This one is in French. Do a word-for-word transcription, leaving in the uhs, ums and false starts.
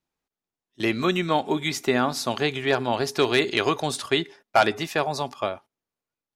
Les monuments augustéens sont régulièrement restaurés et reconstruits par les différents empereurs.